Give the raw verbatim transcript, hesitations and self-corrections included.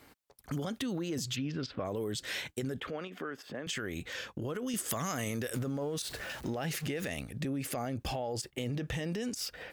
What do we as Jesus followers in the twenty-first century, what do we find the most life-giving? Do we find Paul's independence